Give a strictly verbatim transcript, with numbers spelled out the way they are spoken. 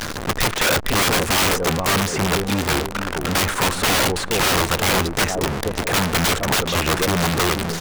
Picture a picture of me as the unseen evil, and I foresaw all skills that I was destined to become the most wretched of human beings.